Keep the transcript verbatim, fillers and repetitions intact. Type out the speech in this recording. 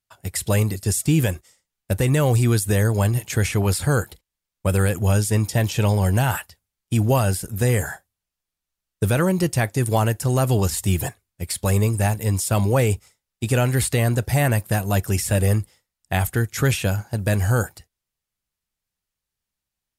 explained to Stephen that they know he was there when Tricia was hurt, whether it was intentional or not. He was there. The veteran detective wanted to level with Stephen, explaining that in some way he could understand the panic that likely set in after Tricia had been hurt.